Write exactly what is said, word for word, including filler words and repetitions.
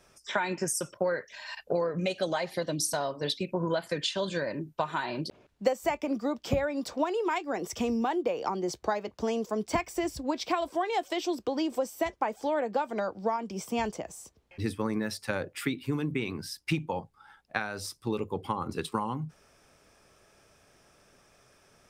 trying to support or make a life for themselves. There's people who left their children behind. The second group carrying twenty migrants came Monday on this private plane from Texas, which California officials believe was sent by Florida Governor Ron DeSantis. His willingness to treat human beings, people, as political pawns. It's wrong.